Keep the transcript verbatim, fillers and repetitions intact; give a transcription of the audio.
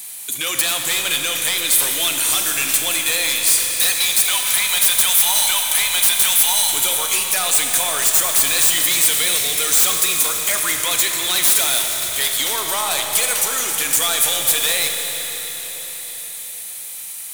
With no down payment and no payments for one hundred twenty days. That means no payments until fall. No payments until fall. With over eight thousand cars, trucks, and S U Vs available, there's something for every budget and lifestyle. Pick your ride, get approved, and drive home today.